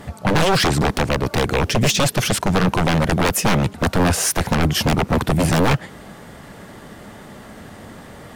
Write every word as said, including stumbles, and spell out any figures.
Ona już jest gotowa do tego. Oczywiście jest to wszystko uwarunkowane regulacjami, natomiast z technologicznego punktu widzenia